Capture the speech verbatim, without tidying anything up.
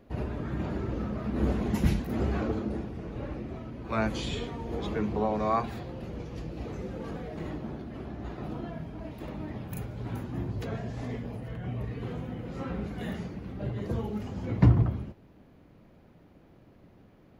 Latch has been blown off.